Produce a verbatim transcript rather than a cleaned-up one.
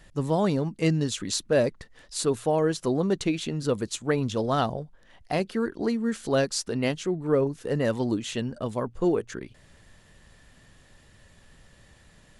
The volume, in this respect, so far as the limitations of its range allow, accurately reflects the natural growth and evolution of our poetry.